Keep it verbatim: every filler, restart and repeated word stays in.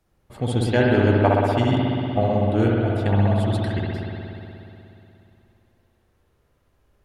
Fonds social de répartis en de entièrement souscrites.